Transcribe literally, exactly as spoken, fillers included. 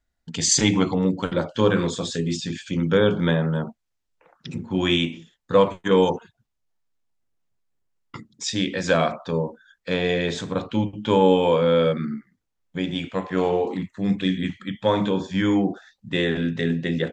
che segue comunque l'attore, non so se hai visto il film Birdman, in cui proprio sì, esatto, e soprattutto ehm, vedi proprio il punto, il, il point of view del- del- degli